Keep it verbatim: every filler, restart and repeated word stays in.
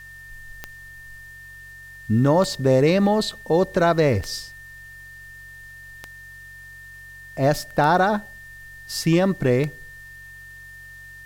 Nos veremos otra vez. Estará siempre